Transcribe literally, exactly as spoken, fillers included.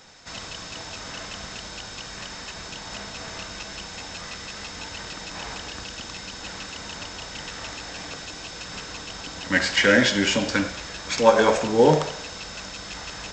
Makes a change, do something slightly off the wall.